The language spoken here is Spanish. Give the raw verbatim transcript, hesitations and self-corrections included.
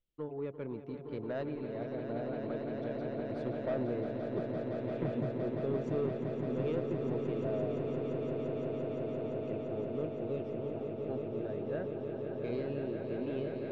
No voy a permitir que nadie le haga nada a Michael Jackson porque soy fan de él. Entonces, imagínate como que la, que el, no el poder, sino la popularidad que él tenía